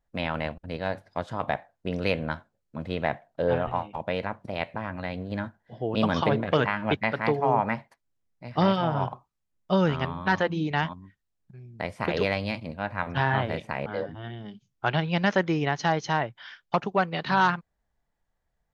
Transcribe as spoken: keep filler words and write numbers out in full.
แมวเนี่ยบางทีก็เขาชอบแบบวิ่งเล่นเนาะบางทีแบบเออใช่เราออกออกไปรับแดดบ้างอะไรอย่างนี้เนาะโอ้โหมีต้องเหมือนเป็นแบบคอยเปิดทางแบบคปิดประตูล้ายๆท่อไหมคเอล้ายๆท่ออเอออ๋ออย่างนั้นน่าจะดีนะอ๋ออืมใสคือทุก ๆอะไรเงี้ยเห็นเขาใช่ทำท่อใสๆอ่าเดินอ๋อถ้าอย่างนั้นน่าจะดีนะใช่ใช่เพราะทุกวันเนี้ยถ้าอืม